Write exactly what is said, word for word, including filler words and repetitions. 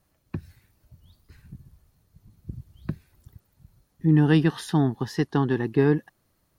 Une rayure sombre s'étend de la gueule